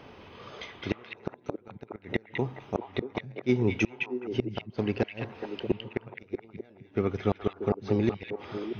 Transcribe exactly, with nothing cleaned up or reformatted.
तो कवर करते हैं डिटेल को। और क्या है कि जो सब लिखा है न्यूज़पेपर के थ्रू से मिली है